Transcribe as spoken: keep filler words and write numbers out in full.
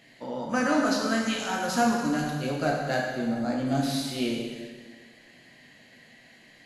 まあ、ローマそんなにあの寒くなくてよかったっていうのがありますし、